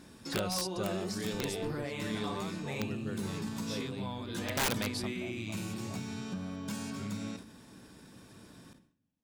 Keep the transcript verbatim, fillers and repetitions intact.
just uh, really, really overburdened lately. I gotta make something.